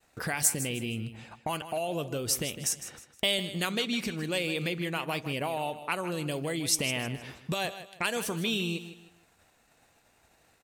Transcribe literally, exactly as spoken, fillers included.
procrastinating on all of those things. And now maybe you can relate, and maybe you're not like me at all. I don't really know where you stand, but I know for me,